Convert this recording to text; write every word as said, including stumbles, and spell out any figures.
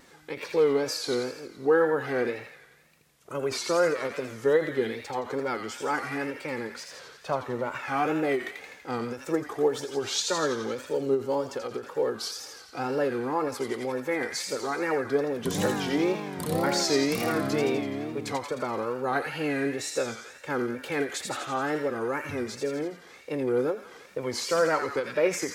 a clue as to where we're headed. Uh, we started at the very beginning talking about just right-hand mechanics, talking about how to make um, the three chords that we're starting with. We'll move on to other chords uh, later on as we get more advanced. But right now we're dealing with just our G, our C, and our D. We talked about our right hand, just uh, kind of mechanics behind what our right hand's doing in rhythm. And we started out with that basic